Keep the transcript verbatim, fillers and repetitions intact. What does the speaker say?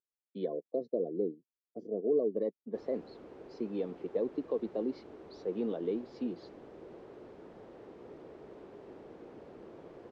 I al cos de la llei es regula el dret de cens, sigui emfitèutic o vitalici, seguint la llei sis.